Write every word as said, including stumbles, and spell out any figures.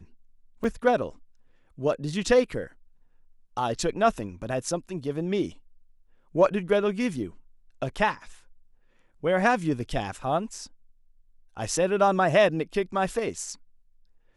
With Gretel. What did you take her? I took nothing, but had something given me. What did Gretel give you? A calf. Where have you the calf, Hans? I set it on my head, and it kicked my face.